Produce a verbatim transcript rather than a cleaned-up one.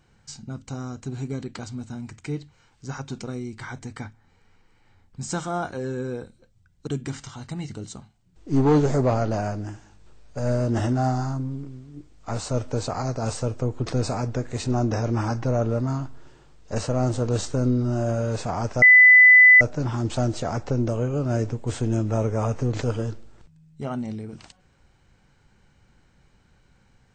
نبتا تبهجا دقاس مثلا كتكيد زحتو تراي كحتكا نسخة أه رجفتها كم يتقلصون يبوز حبها أنا أه نحنا عشرة ساعات عشرة وكل ساعات دقيقة ندهرنا حدر لنا عشرين ثلاثين ساعات خمسين ساعات دقيقة نايدو كسونيون درجات والتخيل يعني اللي بل